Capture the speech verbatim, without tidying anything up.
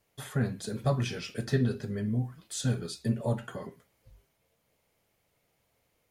Friends and publishers attended the memorial service in Ardcombe.